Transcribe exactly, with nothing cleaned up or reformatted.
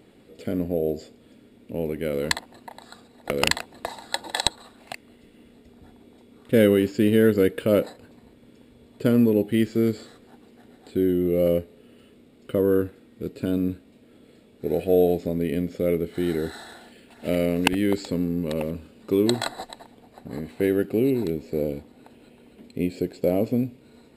ten holes altogether. Okay, what you see here is I cut ten little pieces to uh, cover the ten little holes on the inside of the feeder. Uh, I'm going to use some uh, glue. My favorite glue is uh, E six thousand.